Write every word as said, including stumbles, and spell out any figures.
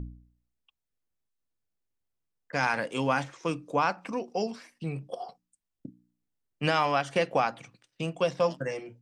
Cara, eu acho que foi quatro ou cinco. Não, eu acho que é quatro. Cinco é só o Grêmio.